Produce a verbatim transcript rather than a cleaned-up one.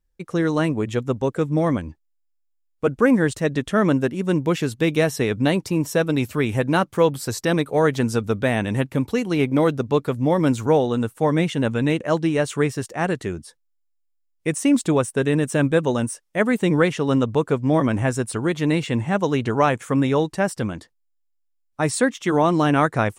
clear language of the Book of Mormon. But Bringhurst had determined that even Bush's big essay of nineteen seventy-three had not probed systemic origins of the ban and had completely ignored the Book of Mormon's role in the formation of innate L D S racist attitudes. It seems to us that in its ambivalence, everything racial in the Book of Mormon has its origination heavily derived from the Old Testament. I searched your online archive